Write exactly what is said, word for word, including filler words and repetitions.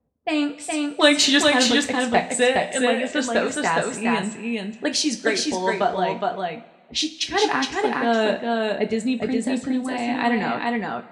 thanks, thanks. Like she just like, kind of, she like, just kind expects, of expects it, and like it's just so sassy, and, and like she's grateful, like, she's grateful but like, but like she kind of acts kind like, of acts a, like a, a Disney princess, a Disney princess in a way. I don't know. I don't know.